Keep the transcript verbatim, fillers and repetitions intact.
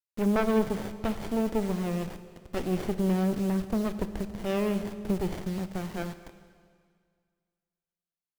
Your mother is especially desirous that you should know nothing of the precarious condition of her health.